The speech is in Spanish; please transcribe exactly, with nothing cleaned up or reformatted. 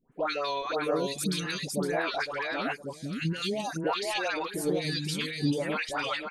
Cuando los niños estaban no había la voz del niño y